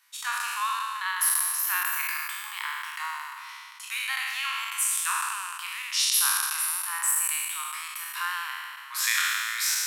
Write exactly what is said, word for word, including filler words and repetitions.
Statt die Morgen eines Großtags der Kantone angegangen. Die Bündner Regierung hätte sich Locken gewünscht, sagt Gesundheitsdirektor Peter Payer.